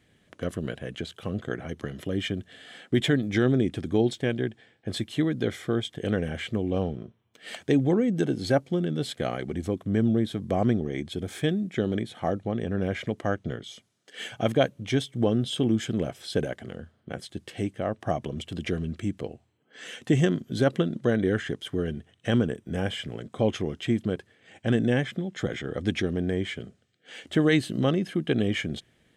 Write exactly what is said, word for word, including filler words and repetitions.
government had just conquered hyperinflation, returned Germany to the gold standard, and secured their first international loan. They worried that a Zeppelin in the sky would evoke memories of bombing raids and offend Germany's hard-won international partners. "I've got just one solution left," said Eckener. "That's to take our problems to the German people." To him, Zeppelin brand airships were an eminent national and cultural achievement and a national treasure of the German nation. To raise money through donations